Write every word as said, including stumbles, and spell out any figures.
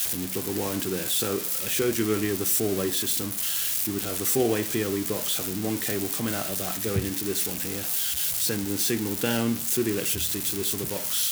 and you plug a wire into there. So I showed you earlier the four-way system. You would have the four-way P O E box having one cable coming out of that going into this one here, sending the signal down through the electricity to this other box